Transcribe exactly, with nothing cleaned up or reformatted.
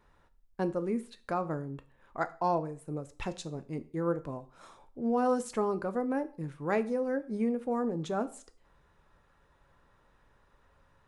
And the least governed are always the most petulant and irritable, while a strong government is regular, uniform, and just.